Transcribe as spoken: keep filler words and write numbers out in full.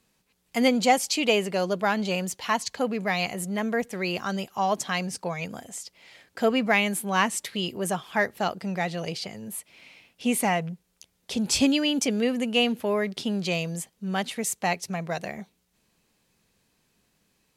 And then just two days ago, LeBron James passed Kobe Bryant as number three on the all-time scoring list. Kobe Bryant's last tweet was a heartfelt congratulations. He said, "Continuing to move the game forward, King James. Much respect, my brother."